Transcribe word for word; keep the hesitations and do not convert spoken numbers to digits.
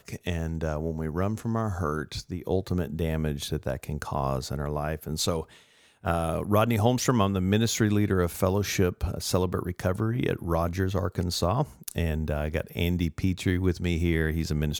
and uh, when we run from our hurt, the ultimate damage that that can cause in our life. And so uh, Rodney Holmstrom, I'm the ministry leader of Fellowship uh, Celebrate Recovery at Rogers, Arkansas. And uh, I got Andy Petrie with me here. He's a ministry